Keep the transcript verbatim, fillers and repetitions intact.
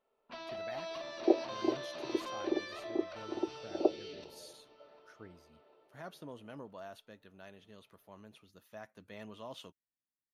to the back, or an inch to the side. They just had to go with the crowd. It was crazy. Perhaps the most memorable aspect of Nine Inch Nails' performance was the fact the band was also